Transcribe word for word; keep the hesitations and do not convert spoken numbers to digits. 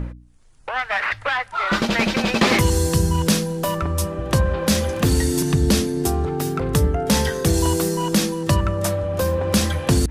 All that scratching is making me